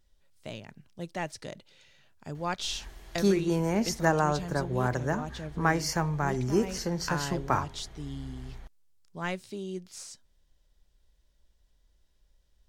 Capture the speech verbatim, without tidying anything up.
fan. Like, that's good. I watch every... Qui diners de l'altra guarda mai se'n va al llit sense sopar. I watch the live feeds.